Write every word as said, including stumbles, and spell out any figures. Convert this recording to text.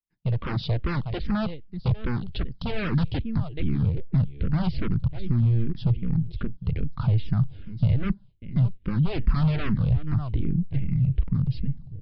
えー、会社と、で、その、えっと、直近はリケットっていう、えっと、ライソルとかそういう商品を作ってる会社、えー、の、えっと、で、ターンアラウンドをやったっていう、えー、ところですね。